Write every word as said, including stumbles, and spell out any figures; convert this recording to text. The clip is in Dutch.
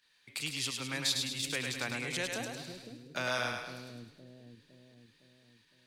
kritisch op de mensen die die spelers daar neerzetten. Uh,